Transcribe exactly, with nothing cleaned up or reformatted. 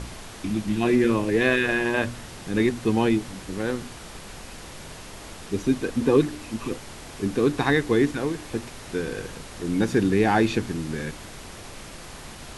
الميه، ياه، انا جبت ميه، انت فاهم. بس انت انت قلت انت, انت قلت حاجه كويسه قوي في حته، آه، الناس اللي هي عايشه في ال-